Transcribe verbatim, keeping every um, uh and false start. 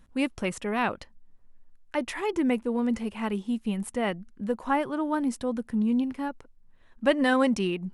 We have placed her out. I tried to make the woman take Hattie Heaphy instead, the quiet little one who stole the communion cup. But no, indeed.